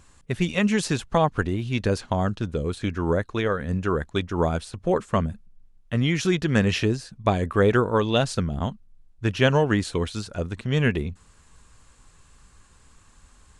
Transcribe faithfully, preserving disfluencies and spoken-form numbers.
If he injures his property, he does harm to those who directly or indirectly derive support from it, and usually diminishes, by a greater or less amount, the general resources of the community.